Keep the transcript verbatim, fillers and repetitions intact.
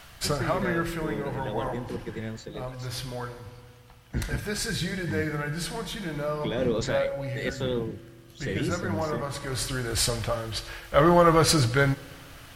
So how many are feeling overwhelmed um, this morning? If this is you today, then I just want you to know claro, o sea, that we hear you. Because every one of us goes through this sometimes. Every one of us has been